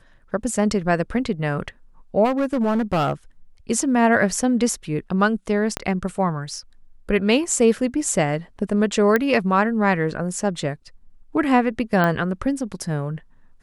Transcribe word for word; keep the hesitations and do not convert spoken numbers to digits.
represented by the printed note, or with the one above, is a matter of some dispute among theorists and performers, but it may safely be said that the majority of modern writers on the subject would have it begun on the principal tone,